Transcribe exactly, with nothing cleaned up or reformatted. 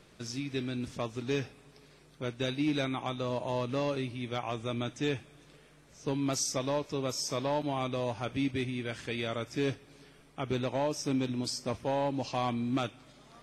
مزید من فضله و دلیلا علی آلائه و عظمته، ثم الصلاة والسلام علی حبیبه و خیرته ابی القاسم المصطفى محمد